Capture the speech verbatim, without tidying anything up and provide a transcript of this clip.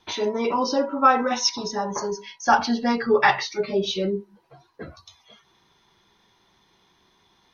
They also provide rescue services such as vehicle extrication.